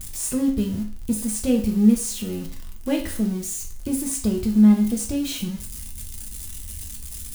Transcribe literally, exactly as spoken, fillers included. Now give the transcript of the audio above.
Sleeping is the state of mystery. Wakefulness is the state of manifestation.